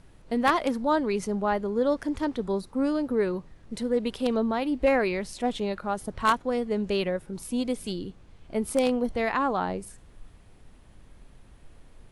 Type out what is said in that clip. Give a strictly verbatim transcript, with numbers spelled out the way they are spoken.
And that is one reason why the little contemptibles grew and grew, until they became a mighty barrier stretching across the pathway of the invader from sea to sea, and saying with their allies,